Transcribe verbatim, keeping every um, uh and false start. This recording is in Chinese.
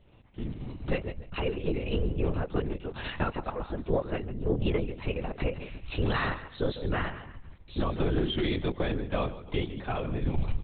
对对对，还有一些原因，因为他做女主，然后他找了很多很牛逼的乐配给他配，琴啦、佘诗曼。然后都是属于都快到电影咖了那种。